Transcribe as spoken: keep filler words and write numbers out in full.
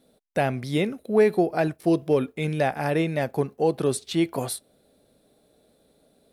También juego al fútbol en la arena con otros chicos.